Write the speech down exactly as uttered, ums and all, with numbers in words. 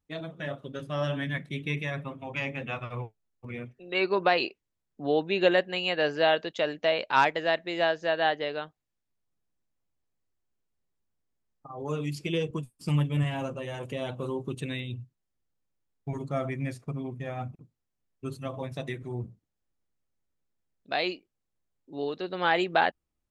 क्या लगता है आपको, दस हजार महीना ठीक है क्या, कम हो गया क्या, ज्यादा हो हो गया? देखो भाई, वो भी गलत नहीं है, दस हजार तो चलता है, आठ हजार पे ज्यादा से ज्यादा आ जाएगा। हाँ, वो इसके लिए कुछ समझ में नहीं आ रहा था यार, क्या करूँ कुछ नहीं। फूड का बिजनेस करूँ क्या, दूसरा कौन सा देखूँ? भाई वो तो तुम्हारी बात